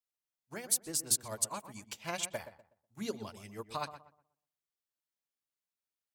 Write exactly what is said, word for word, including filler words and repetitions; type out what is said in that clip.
Ramps business cards offer you cash back, real money in your pocket.